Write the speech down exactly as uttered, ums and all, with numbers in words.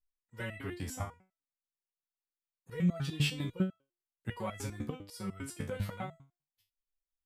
Very quickly start. Ring modulation input requires an input, so we'll skip that for now.